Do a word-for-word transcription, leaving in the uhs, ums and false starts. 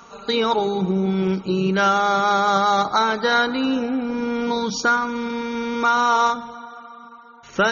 نؤخرهم إلى أجل مسمى